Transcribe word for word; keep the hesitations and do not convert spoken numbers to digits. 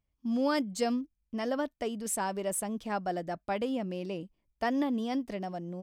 ಮುಅಜ಼್ಜಮ್ ನಲವತ್ತೈದು ಸಾವಿರ ಸಂಖ್ಯಾಬಲದ ಪಡೆಯ ಮೇಲೆ ತನ್ನ ನಿಯಂತ್ರಣವನ್ನು